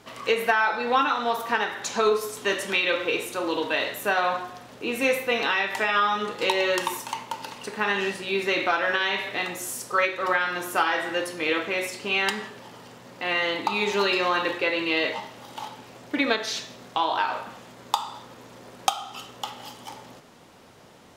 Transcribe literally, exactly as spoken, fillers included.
is that we want to almost kind of toast the tomato paste a little bit. So the easiest thing I've found is to kind of just use a butter knife and scrape around the sides of the tomato paste can. And usually you'll end up getting it pretty much all out.